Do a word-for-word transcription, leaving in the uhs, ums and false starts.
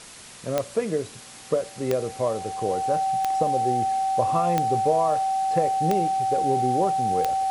and our fingers to fret the other part of the chords. That's some of the behind the bar technique that we'll be working with.